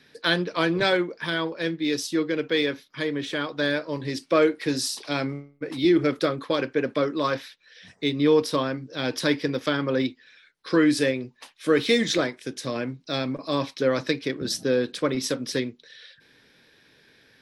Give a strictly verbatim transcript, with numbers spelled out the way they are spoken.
And I know how envious you're going to be of Hamish out there on his boat, because um, you have done quite a bit of boat life in your time, uh, taking the family cruising for a huge length of time um, after, I think it was the twenty seventeen